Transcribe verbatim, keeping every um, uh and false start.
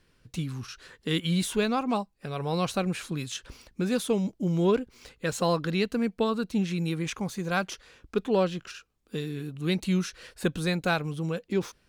ativos. E isso é normal, é normal nós estarmos felizes. Mas esse humor, essa alegria também pode atingir níveis considerados patológicos, doentios, se apresentarmos uma euforia